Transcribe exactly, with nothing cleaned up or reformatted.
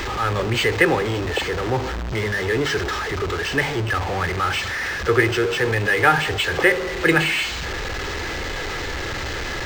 あの見せてもいいんですけども、見れないようにするということですね。インターホンあります。独立洗面台が設置されております。